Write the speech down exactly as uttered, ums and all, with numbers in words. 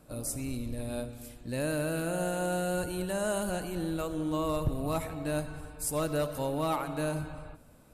أصيلا لا إله إلا الله وحده صدق وعده